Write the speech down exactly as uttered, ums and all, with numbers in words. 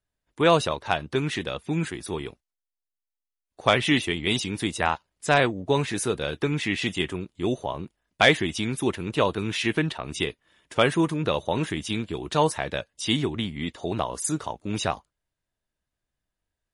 不要小看灯饰的风水作用。款式选圆形最佳，在五光十色的灯饰世界中，由黄、白水晶做成吊灯十分常见。传说中的黄水晶有招财的且有利于头脑思考功效。